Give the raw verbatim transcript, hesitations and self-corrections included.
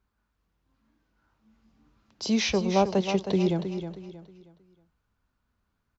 тише влад а четыре